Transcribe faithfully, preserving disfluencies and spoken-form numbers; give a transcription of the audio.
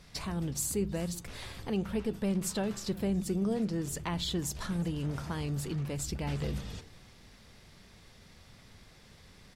town of Siversk, and in cricket, Ben Stokes defends England as Ashes partying claims investigated.